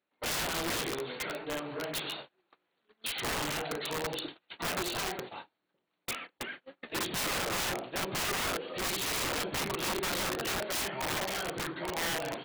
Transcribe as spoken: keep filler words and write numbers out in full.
Our fields are cut down branches. Strong after close. Have a sacrifice. These people are people see that death and all kind of people come on.